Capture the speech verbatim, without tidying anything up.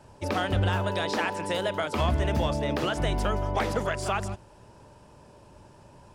Burn the block with gunshots until it burns often in Boston. Bloodstained turf, white to Red Sox.